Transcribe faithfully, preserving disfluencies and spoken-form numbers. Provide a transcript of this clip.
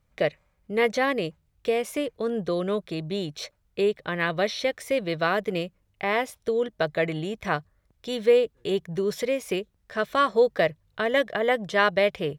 कर, न जाने, कैसे उन दोनों के बीच, एक अनावश्यक से विवाद ने, ऐस तूल पकड़ ली था, कि वे, एक दूसरे से, खफ़ा होकर, अलग अलग जा बैठे